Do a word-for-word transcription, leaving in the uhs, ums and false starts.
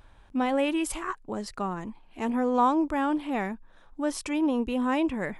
My lady's hat was gone, and her long brown hair was streaming behind her.